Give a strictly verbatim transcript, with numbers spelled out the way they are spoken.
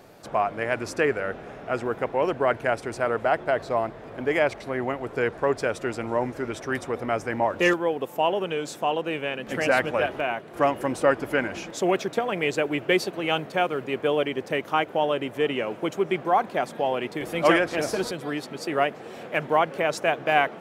spot, and they had to stay there, as were a couple other broadcasters had our backpacks on, and they actually went with the protesters and roamed through the streets with them as they marched. They were able to follow the news, follow the event, and transmit exactly. that back. From, from start to finish. So what you're telling me is that we've basically untethered the ability to take high-quality video, which would be broadcast quality too, things oh, that yes, yes. citizens were used to see, right? And broadcast that back